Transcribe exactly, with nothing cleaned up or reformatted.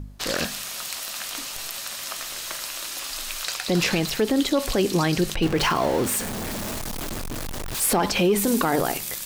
Then transfer them to a plate lined with paper towels. Sauté some garlic.